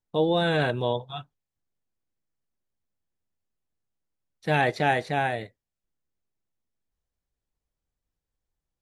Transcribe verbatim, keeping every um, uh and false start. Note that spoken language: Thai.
เพราะว่ามองว่าใช่ใช่ใช่